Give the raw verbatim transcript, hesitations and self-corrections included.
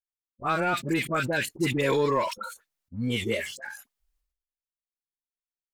Пора преподать тебе урок, невежда.